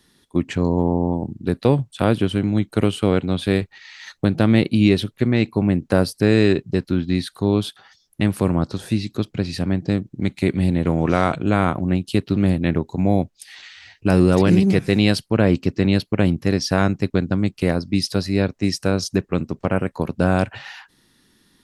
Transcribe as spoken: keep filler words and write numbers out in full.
escucho de todo, ¿sabes? Yo soy muy crossover, no sé, cuéntame, y eso que me comentaste de, de tus discos en formatos físicos, precisamente me, que me generó la, la, una inquietud, me generó como la duda, Sí, bueno, ¿y qué dime. tenías por ahí? ¿Qué tenías por ahí interesante? Cuéntame qué has visto así de artistas de pronto para recordar.